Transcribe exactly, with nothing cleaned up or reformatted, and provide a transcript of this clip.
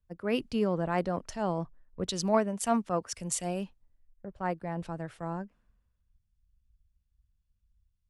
"A great deal that I don't tell, which is more than some folks can say," replied Grandfather Frog.